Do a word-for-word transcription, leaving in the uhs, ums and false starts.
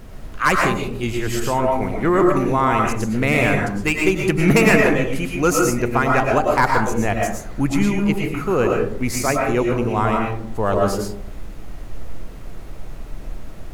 I think is your strong point. Your opening lines demand, they, they demand that you keep listening to find out what happens next. Would you, if you could, recite the opening line for our listeners?